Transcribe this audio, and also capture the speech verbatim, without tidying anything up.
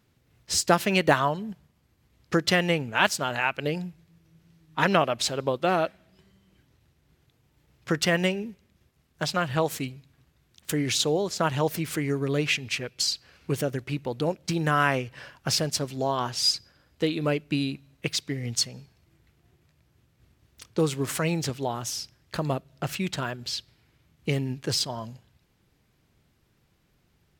stuffing it down, pretending that's not happening. I'm not upset about that. Pretending, that's not healthy for your soul. It's not healthy for your relationships with other people. Don't deny a sense of loss that you might be experiencing. Those refrains of loss come up a few times in the song.